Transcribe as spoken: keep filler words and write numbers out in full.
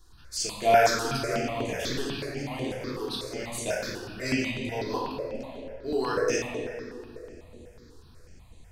So guys, or